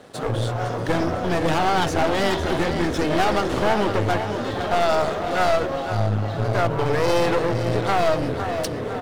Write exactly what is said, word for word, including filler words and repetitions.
Que me dejaban saber, que me enseñaban cómo tocar uh, uh, uh, bolero, uh,